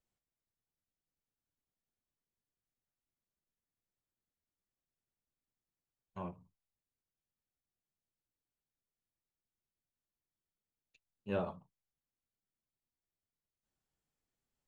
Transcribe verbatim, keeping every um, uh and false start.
Rồi. Dạ.